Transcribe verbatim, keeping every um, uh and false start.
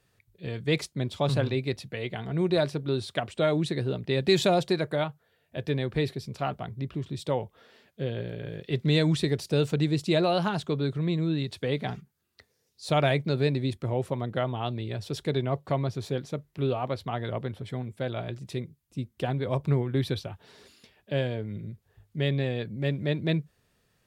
øh, vækst, men trods alt ikke tilbagegang. Og nu er det altså blevet skabt større usikkerhed om det, og det er så også det, der gør, at den europæiske centralbank lige pludselig står øh, et mere usikkert sted, fordi hvis de allerede har skubbet økonomien ud i et tilbagegang, så er der ikke nødvendigvis behov for, at man gør meget mere. Så skal det nok komme af sig selv, så bløder arbejdsmarkedet op, inflationen falder, og alle de ting, de gerne vil opnå, løser sig. Øhm, men, øh, men, men, men